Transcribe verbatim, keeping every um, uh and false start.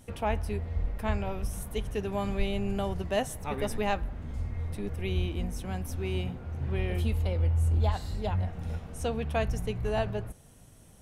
We try to kind of stick to the one we know the best, oh, because really? we have two, three instruments. We we're a few favorites. Yeah, yeah, yeah. So we try to stick to that, but